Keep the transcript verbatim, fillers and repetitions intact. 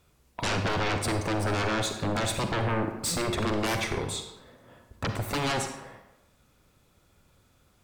all balancing things than others, and there's people who seem to be naturals. But the thing is,